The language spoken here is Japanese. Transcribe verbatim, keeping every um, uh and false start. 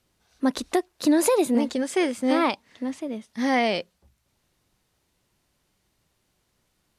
まあきっと気のせいですね。ね、気のせいですね。はい、気のせいです。はい。